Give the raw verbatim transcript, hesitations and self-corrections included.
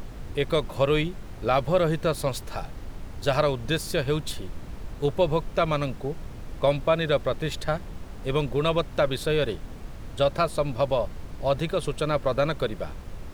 ଏକ ଘରୋଇ ଲାଭରହିତ ସଂସ୍ଥା ଯାହାର ଉଦ୍ଦେଶ୍ୟ ହେଉଛି ଉପଭୋକ୍ତାମାନଙ୍କୁ କମ୍ପାନୀର ପ୍ରତିଷ୍ଠା ଏବଂ ଗୁଣବତ୍ତା ବିଷୟରେ ଯଥାସମ୍ଭବ ଅଧିକ ସୂଚନା ପ୍ରଦାନ କରିବା ।